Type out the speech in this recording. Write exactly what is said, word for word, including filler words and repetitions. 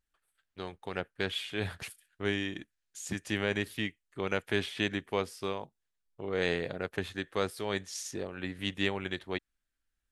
Donc, on a pêché. Oui, c'était magnifique. On a pêché les poissons. Ouais, on a pêché les poissons et c'est- on les vidait, on les nettoyait.